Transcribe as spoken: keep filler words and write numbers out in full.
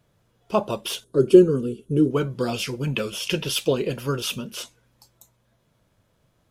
Pop-ups are generally new web browser windows to display advertisements.